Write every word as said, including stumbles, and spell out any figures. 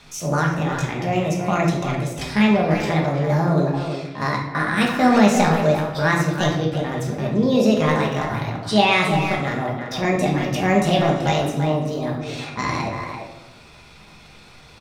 this lockdown time, during this quarantine time, this time where we're kind of alone, uh, I fill myself with lots of things. We put on some good music. I like a lot of jazz. I'm putting on a turntable, my turntable and playing some old, you know, uh,